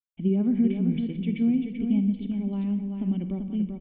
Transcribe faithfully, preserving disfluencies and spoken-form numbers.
Have you ever heard from your sister, Joyce? Began Mister Carlyle, somewhat abruptly.